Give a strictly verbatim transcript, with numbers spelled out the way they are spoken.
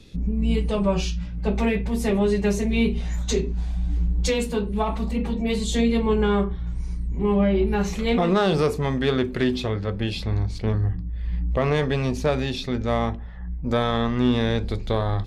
Nije to baš, to prvi put se vozi, da se mi često dva po tri put mjesečno idemo na, ovaj, na Sljeme. Pa znaš da smo bili pričali da bi išli na Sljeme. Pa ne bi ni sad išli da, da nije eto to